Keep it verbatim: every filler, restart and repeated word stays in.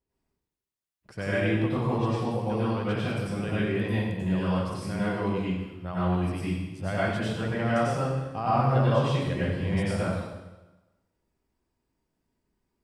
K útokom došlo v pondelok večer v centre Viedne, nedaleko synagógy, na ulici Zajčeštragása a na ďalších piatich miestach.